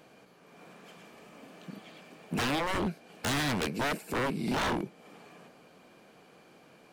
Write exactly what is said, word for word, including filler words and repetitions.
Darling, I have a gift for you.